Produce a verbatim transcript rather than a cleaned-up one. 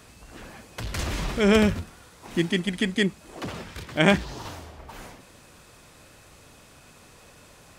เออกินกินกินกินกินอ่ะ